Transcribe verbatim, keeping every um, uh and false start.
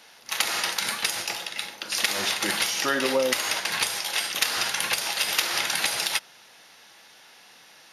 It's a nice big straightaway.